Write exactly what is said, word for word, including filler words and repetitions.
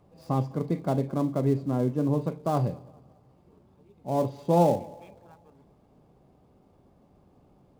सांस्कृतिक कार्यक्रम का भी इसमें आयोजन हो सकता है और सौ